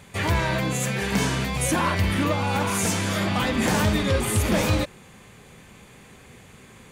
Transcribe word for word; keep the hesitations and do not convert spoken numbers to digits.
Hands, top gloves, I'm having a spade.